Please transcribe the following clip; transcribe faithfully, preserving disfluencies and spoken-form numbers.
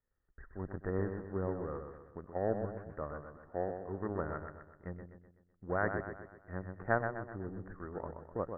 Before the days of railroads, when all merchandise was hauled overland in wagons and cattle was driven through on foot,